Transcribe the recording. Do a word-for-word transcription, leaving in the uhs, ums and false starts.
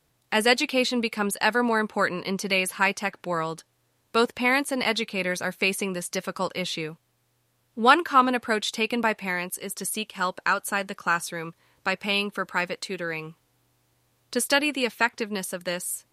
As education becomes ever more important in today's high-tech world, both parents and educators are facing this difficult issue. One common approach taken by parents is to seek help outside the classroom by paying for private tutoring. To study the effectiveness of this,